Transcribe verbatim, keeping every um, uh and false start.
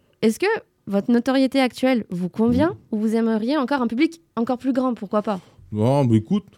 Est-ce que votre notoriété actuelle vous convient mmh. ou vous aimeriez encore un public encore plus grand, pourquoi pas ? Non, bah écoute,